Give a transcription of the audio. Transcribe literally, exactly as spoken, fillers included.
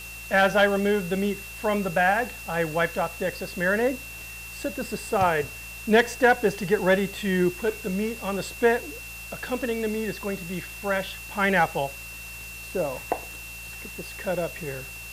As I removed the meat from the bag, I wiped off the excess marinade. Set this aside. Next step is to get ready to put the meat on the spit. Accompanying the meat is going to be fresh pineapple. So, let's get this cut up here.